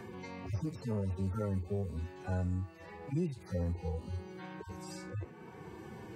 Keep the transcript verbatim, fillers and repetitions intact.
Technology is very important. Um, music is very important. It's